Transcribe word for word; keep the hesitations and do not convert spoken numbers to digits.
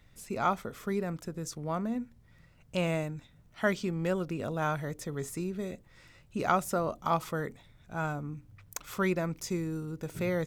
He offered freedom to this woman, and her humility allowed her to receive it. He also offered um, freedom to the Pharisees.